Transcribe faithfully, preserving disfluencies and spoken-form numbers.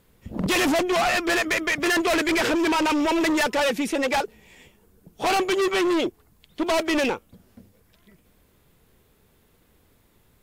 jëlee fa beneen doole bi nga xam ne maanaam moom lañ yaakaare fii Sénégal xorom bi ñuy béy nii tubaab bi ne na